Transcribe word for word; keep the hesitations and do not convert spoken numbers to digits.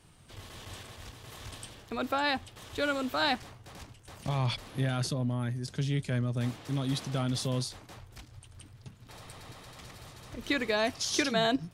I'm on fire. John, I'm on fire. Oh, yeah, so am I. It's because you came, I think. You're not used to dinosaurs. I killed a guy. Killed a man.